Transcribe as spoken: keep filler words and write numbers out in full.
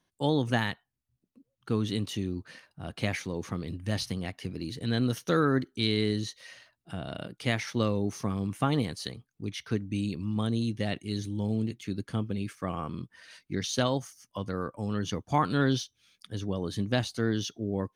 All of that goes into uh, cash flow from investing activities. And then the third is uh, cash flow from financing, which could be money that is loaned to the company from yourself, other owners or partners, as well as investors, or